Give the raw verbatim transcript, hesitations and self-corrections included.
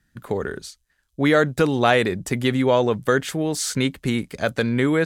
Quarters. We are delighted to give you all a virtual sneak peek at the newest